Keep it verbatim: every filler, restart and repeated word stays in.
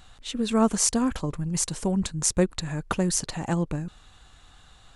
She was rather startled when Mister Thornton spoke to her close at her elbow.